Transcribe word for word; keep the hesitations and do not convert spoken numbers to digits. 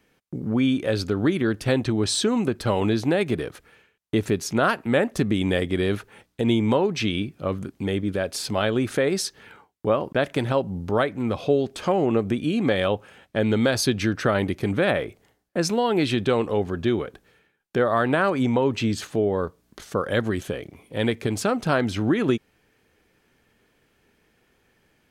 we, as the reader, tend to assume the tone is negative. If it's not meant to be negative, an emoji of maybe that smiley face, well, that can help brighten the whole tone of the email and the message you're trying to convey, as long as you don't overdo it. There are now emojis for for everything, and it can sometimes really